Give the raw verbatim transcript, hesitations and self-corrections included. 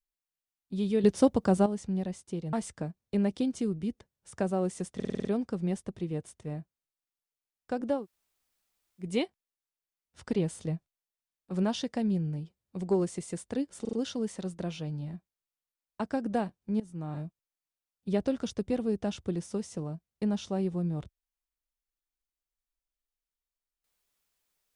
Ее лицо показалось мне растерянным. «Аська, Иннокентий убит», — сказала сестренка вместо приветствия. «Когда? Где?» «В кресле. В нашей каминной». В голосе сестры слышалось раздражение. «А когда? Не знаю. Я только что первый этаж пылесосила и нашла его мертвым».